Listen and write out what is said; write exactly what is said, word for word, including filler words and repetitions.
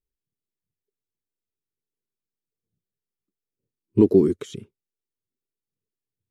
Luku yksi.